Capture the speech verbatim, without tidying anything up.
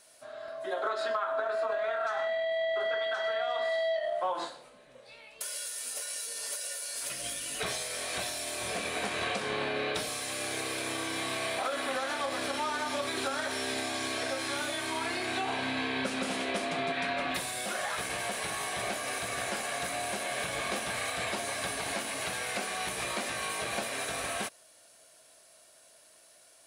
Y la próxima, verso de guerra, dos temitas feos. Vamos.